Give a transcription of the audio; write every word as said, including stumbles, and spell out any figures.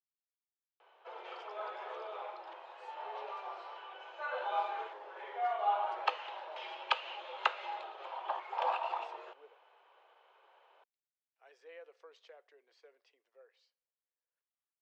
Isaiah, the first chapter in the seventeenth verse.